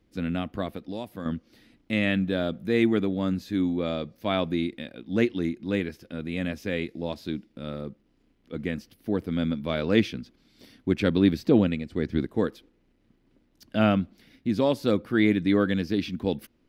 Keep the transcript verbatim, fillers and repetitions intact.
and a nonprofit law firm, and uh, they were the ones who uh, filed the uh, lately latest uh, the N S A lawsuit uh, against Fourth Amendment violations, which I believe is still wending its way through the courts. Um, he's also created the organization called